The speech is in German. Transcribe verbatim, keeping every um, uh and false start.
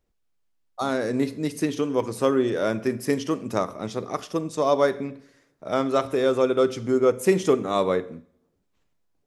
Äh, nicht, nicht zehn-Stunden-Woche, sorry, äh, den zehn-Stunden-Tag. Anstatt acht Stunden zu arbeiten, ähm, sagte er, soll der deutsche Bürger zehn Stunden arbeiten.